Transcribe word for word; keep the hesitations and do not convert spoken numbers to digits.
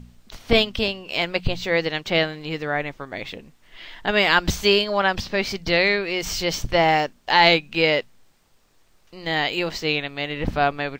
thinking and making sure that I'm telling you the right information. I mean, I'm seeing what I'm supposed to do. It's just that I get... Nah, you'll see in a minute if I'm able